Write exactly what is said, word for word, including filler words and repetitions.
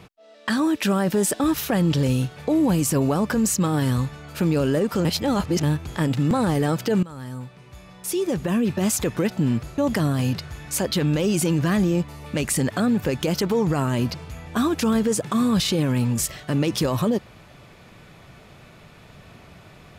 Our drivers are friendly, always a welcome smile, from your local and mile after mile. See the very best of Britain, your guide. Such amazing value makes an unforgettable ride. Our drivers are Shearings and make your holiday